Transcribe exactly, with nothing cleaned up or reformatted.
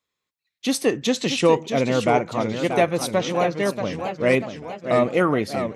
Just to just to just show to, up just at an aerobatic con, you have to have a specialized airplane, right? Um, air racing.